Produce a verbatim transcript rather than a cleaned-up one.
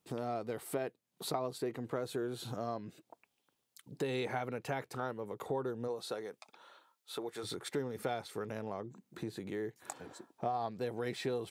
Uh, they're F E T solid-state compressors. Um, they have an attack time of a quarter millisecond, so which is extremely fast for an analog piece of gear. Um, they have ratios